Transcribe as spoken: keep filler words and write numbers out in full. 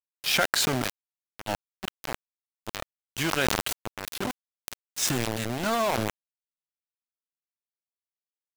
chaque semaine, durée de formation, c'est une énorme